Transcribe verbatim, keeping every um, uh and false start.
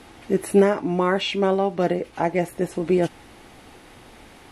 It's not marshmallow, but it, I guess this will be a